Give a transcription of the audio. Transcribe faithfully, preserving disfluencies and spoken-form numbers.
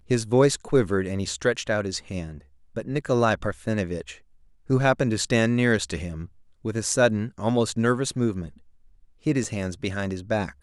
His voice quivered and he stretched out his hand, but Nikolai Parfenovitch, who happened to stand nearest to him, with a sudden, almost nervous movement, hid his hands behind his back.